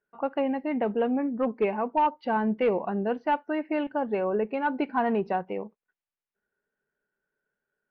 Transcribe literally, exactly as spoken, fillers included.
आपका कहीं न कहीं डेवलपमेंट रुक गया है, वो आप जानते हो, अंदर से आप तो ये फ़ील कर रहे हो, लेकिन आप दिखाना नहीं चाहते हो।